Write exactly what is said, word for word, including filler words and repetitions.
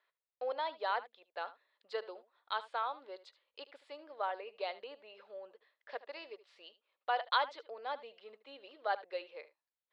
ਉਹਨਾਂ ਯਾਦ ਕੀਤਾ ਜਦੋਂ ਆਸਾਮ ਵਿੱਚ ਇੱਕ ਸਿੰਗ ਵਾਲੇ ਗੈਂਡੇ ਦੀ ਹੋਂਦ ਖਤਰੇ ਵਿੱਚ ਸੀ, ਪਰ ਅੱਜ ਉਹਨਾਂ ਦੀ ਗਿਣਤੀ ਵੀ ਵੱਧ ਗਈ ਹੈ।